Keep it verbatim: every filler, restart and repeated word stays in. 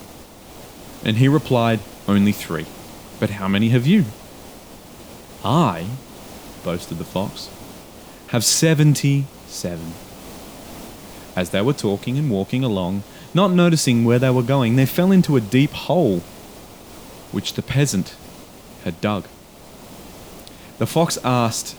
And he replied, "Only three. But how many have you?" "I," boasted the fox, "have seventy-seven. As they were talking and walking along, not noticing where they were going, they fell into a deep hole, which the peasant had dug. The fox asked,